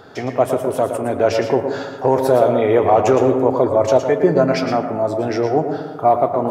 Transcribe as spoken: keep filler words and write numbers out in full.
Շինությունի կուսակցությունների դաշինքով փորձը եւ հաջողվի փոխել վարչապետին, դա նշանակում ազգային ժողովում քաղաքական